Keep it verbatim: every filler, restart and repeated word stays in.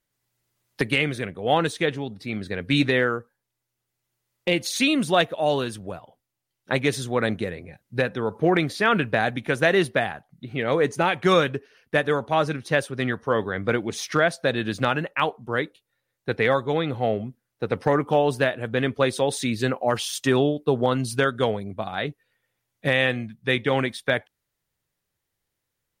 The game is going to go on as scheduled. The team is going to be there. It seems like all is well, I guess is what I'm getting at. That the reporting sounded bad because that is bad. You know, it's not good that there were positive tests within your program, but it was stressed that it is not an outbreak, that they are going home, that the protocols that have been in place all season are still the ones they're going by, and they don't expect